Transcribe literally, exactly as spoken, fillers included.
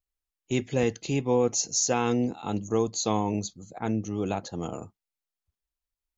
He played keyboards, sang, and wrote songs with Andrew Latimer.